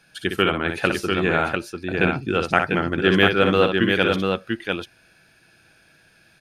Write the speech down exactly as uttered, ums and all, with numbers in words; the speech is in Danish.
Måske føler man ikke kaldt det her, kaldt det her, gider at snakke med, men det er mere det der med at bygge, med at bygge relationer.